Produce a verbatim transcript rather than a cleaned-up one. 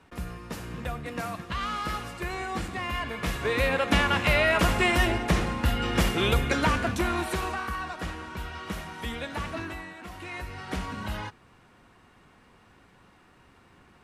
Don't you know I'm still standing better than I ever did, looking like a true survivor, feeling like a